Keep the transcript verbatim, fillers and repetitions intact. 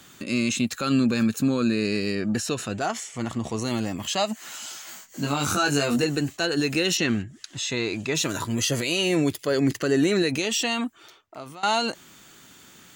שנתקלנו בהם אתמול בסוף הדף, ואנחנו חוזרים עליהם עכשיו. דבר אחד זה ההבדל בין טל לגשם, שגשם אנחנו משוועים ומתפללים לגשם, אבל